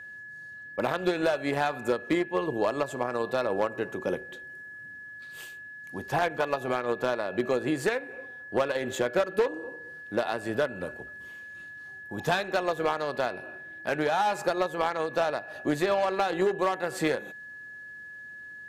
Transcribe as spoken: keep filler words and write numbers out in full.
But alhamdulillah, we have the people who Allah subhanahu wa ta'ala wanted to collect. We thank Allah subhanahu wa ta'ala because He said, وَلَئِن شَكَرْتُمْ لَأَزِدَنَّكُمْ. We thank Allah subhanahu wa ta'ala. And we ask Allah subhanahu wa ta'ala, we say, oh Allah, you brought us here.